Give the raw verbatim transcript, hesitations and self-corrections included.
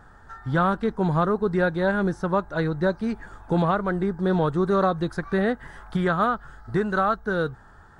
यहाँ के कुम्हारों को दिया गया है। हम इस वक्त अयोध्या की कुम्हार मंडी में मौजूद है और आप देख सकते हैं कि यहाँ दिन रात